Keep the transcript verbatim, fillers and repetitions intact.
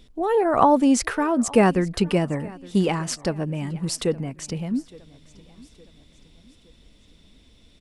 "Why are all these crowds gathered together?" he asked of a man who stood next to him.